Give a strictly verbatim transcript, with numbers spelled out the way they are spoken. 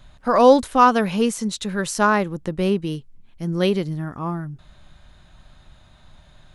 Her old father hastened to her side with the baby and laid it in her arm.